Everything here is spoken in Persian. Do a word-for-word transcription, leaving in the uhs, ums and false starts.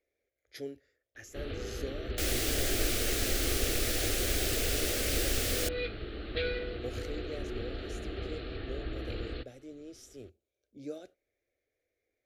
چون اصلا ذات ما خیلی از ما هستیم که ما آدمای بدی نیستیم. یاد